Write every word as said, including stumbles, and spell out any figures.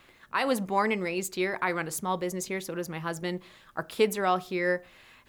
I was born and raised here. I run a small business here, so does my husband. Our kids are all here.